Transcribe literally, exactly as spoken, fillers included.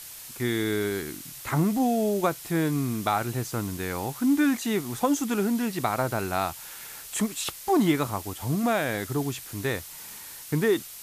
그 당부 같은 말을 했었는데요. 흔들지 선수들을 흔들지 말아달라. 십 분 이해가 가고 정말 그러고 싶은데 근데